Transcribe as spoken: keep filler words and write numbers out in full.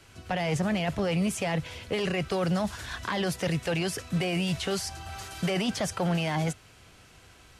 para de esa manera poder iniciar el retorno a los territorios de dichos, de dichas comunidades.